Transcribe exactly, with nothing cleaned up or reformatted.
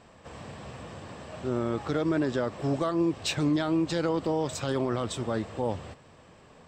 어, 그러면 이제 구강 청량제로도 사용을 할 수가 있고,